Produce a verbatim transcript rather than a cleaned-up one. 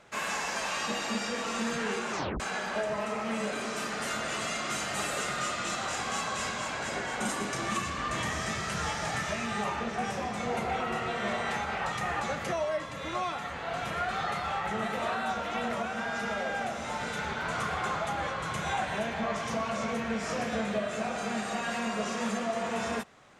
Let's go, Ace, come on! Aircraft tries to get in the second, but that's been planning the season.